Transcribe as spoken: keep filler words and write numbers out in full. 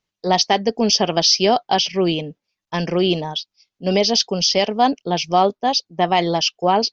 L'estat de conservació és roín, en ruïnes, només es conserven les voltes davall les quals